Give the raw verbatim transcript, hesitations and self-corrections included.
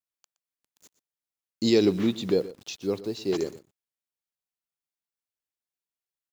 я люблю тебя четвертая серия